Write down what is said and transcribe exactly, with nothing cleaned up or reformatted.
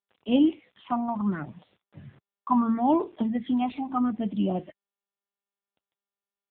Ells són normals. Com a molt es defineixen com a patriotes.